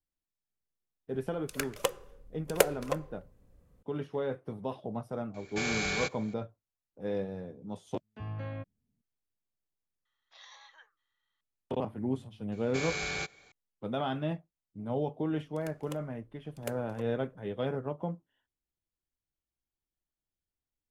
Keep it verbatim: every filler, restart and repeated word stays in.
الرساله بفلوس. انت بقى لما انت كل شويه تفضحه مثلا او تقول له الرقم ده آه، نصاب فلوس عشان يغير، فده معناه ان هو كل شويه كل ما هيتكشف هي- هيرج- هيغير الرقم